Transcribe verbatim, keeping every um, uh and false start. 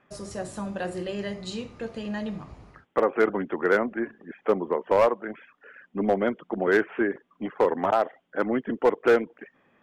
Associação Brasileira de Proteína Animal. Prazer muito grande, estamos às ordens. No momento como esse, informar é muito importante.